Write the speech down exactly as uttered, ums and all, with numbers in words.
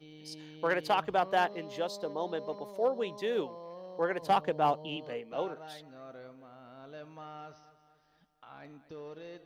We're going to talk about that in just a moment, but before we do, we're going to talk about eBay Motors.